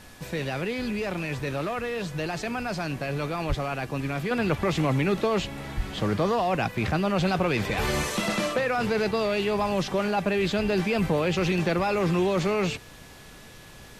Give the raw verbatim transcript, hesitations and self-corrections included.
doce de abril, viernes de Dolores de la Semana Santa, es lo que vamos a hablar a continuación en los próximos minutos, sobre todo ahora, fijándonos en la provincia. Pero antes de todo ello, vamos con la previsión del tiempo, esos intervalos nubosos